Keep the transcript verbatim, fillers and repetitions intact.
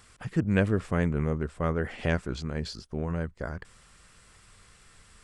I could never find another father half as nice as the one I've got.